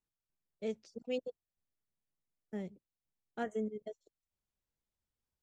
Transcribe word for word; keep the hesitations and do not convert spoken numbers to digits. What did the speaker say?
え、ちなみに、はい。あ、全然大丈夫。